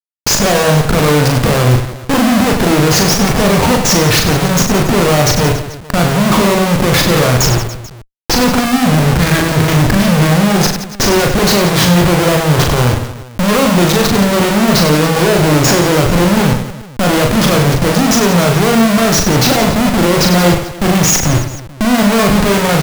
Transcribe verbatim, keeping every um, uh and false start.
Слава Королеву! Următorile se stricare hoțește din stricul astfel, ca dincolo în poșterață. Sau ca nimeni care prin crim de mulți să-i apuse obișnuită de la muscul. Mă rog de gestul mărănos al omologului său de la Crământ, care i-a pus la dispoziție un avion mai special cu preț mai risky. Nu am luat pe